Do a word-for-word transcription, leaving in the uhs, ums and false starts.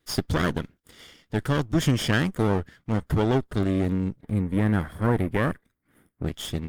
supply them. They're called Busch and Schenck, or more colloquially in, in Vienna, Heuriger, which in